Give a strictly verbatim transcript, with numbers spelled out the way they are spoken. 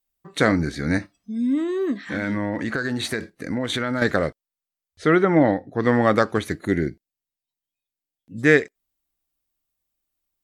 っちゃうんですよね。うーん、はい、あの、いい加減にしてって、もう知らないから。それでも子供が抱っこしてくる。で、